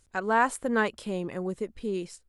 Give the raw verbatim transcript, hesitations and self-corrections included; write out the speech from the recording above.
At last the night came, and with it peace.